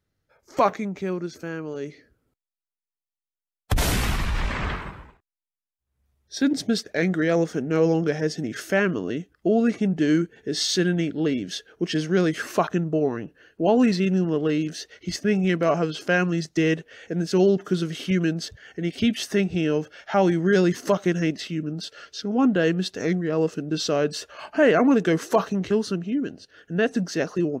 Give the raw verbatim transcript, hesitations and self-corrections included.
fucking killed his family. Since Mister Angry Elephant no longer has any family, all he can do is sit and eat leaves, which is really fucking boring. While he's eating the leaves, he's thinking about how his family's dead, and it's all because of humans, and he keeps thinking of how he really fucking hates humans. So one day, Mister Angry Elephant decides, hey, I'm gonna go fucking kill some humans, and that's exactly what